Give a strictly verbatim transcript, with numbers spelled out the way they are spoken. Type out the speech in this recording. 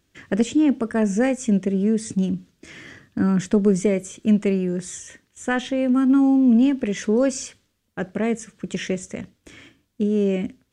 а точнее показать интервью с ним. Чтобы взять интервью с Сашей Ивановым, мне пришлось отправиться в путешествие. И